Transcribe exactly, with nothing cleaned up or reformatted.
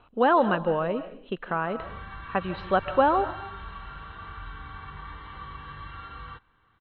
"Well, my boy," he cried, "have you slept well?"